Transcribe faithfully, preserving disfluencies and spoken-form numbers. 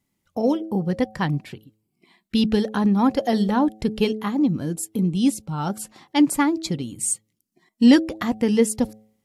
all over the country. People are not allowed to kill animals in these parks and sanctuaries. Look at the list of